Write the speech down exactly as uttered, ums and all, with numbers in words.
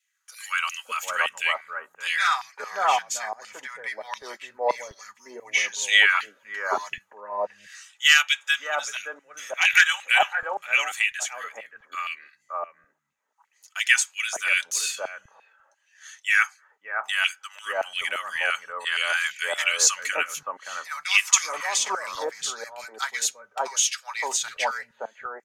White on the left, right, on the left, right thing. No, no, no, I shouldn't no, say I shouldn't it would be more, like, be more like neoliberal, yeah. yeah. broad. Yeah, but then yeah, what, is but then what is that? I, I don't know. I don't, I don't have hand disagree with you. Um, um, I guess what is I that? Guess, what is that? Yeah. Yeah, yeah, the more yeah, I'm mulling it over, yeah, it over, yeah, yeah, yeah, you know, yeah, some, kind of, some kind of, you know, not for the history, history, obviously, but I guess post-twentieth century.